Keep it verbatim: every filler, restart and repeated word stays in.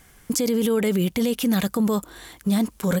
ചെരുവിലൂടെ വീട്ടിലേക്ക് നടക്കുമ്പോൾ ഞാൻ